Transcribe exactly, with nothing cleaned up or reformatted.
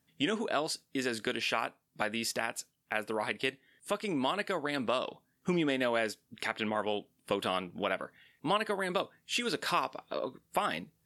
You know who else is as good a shot by these stats as the Rawhide Kid? Fucking Monica Rambeau, whom you may know as Captain Marvel, Photon, whatever. Monica Rambeau. She was a cop. Uh, fine.